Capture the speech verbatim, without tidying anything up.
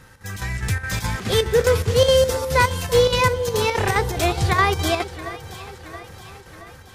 И грустить совсем не разрешает.